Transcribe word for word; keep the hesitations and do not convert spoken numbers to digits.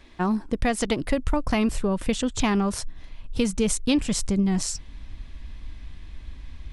Now, the president could proclaim through official channels his disinterestedness.